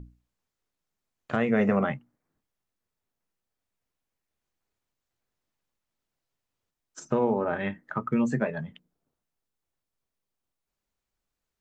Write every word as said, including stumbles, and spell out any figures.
大概ではない。そうだね。架空の世界だね。